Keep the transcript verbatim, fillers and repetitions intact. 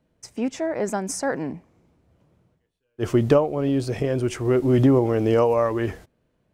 Its future is uncertain. If we don't want to use the hands, which we do when we're in the O R, we